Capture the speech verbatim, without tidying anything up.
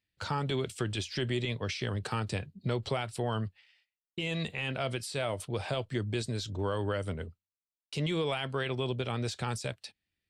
conduit for distributing or sharing content. No platform in and of itself will help your business grow revenue. Can you elaborate a little bit on this concept?